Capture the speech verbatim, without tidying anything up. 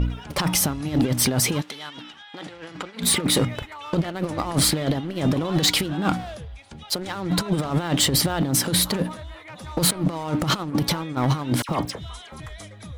tacksam medvetslöshet igen när dörren på nytt slogs upp och denna gång avslöjade en medelålders kvinna som jag antog var värdshusvärdens hustru och som bar på handkanna och handfat.